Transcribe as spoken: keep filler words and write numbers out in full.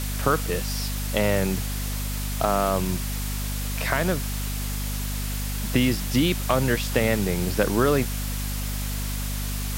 purpose and um, kind of these deep understandings that really